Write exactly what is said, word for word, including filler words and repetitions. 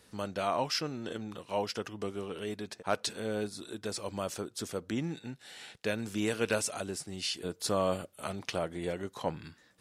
man da auch schon im Rausch darüber geredet hat, äh, das auch mal für, zu verbinden, dann wäre das alles nicht äh, zur Anklage ja gekommen.